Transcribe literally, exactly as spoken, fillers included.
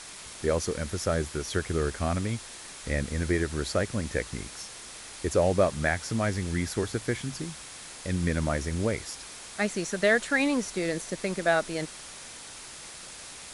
They also emphasize the circular economy and innovative recycling techniques. It's all about maximizing resource efficiency and minimizing waste. I see. So they're training students to think about the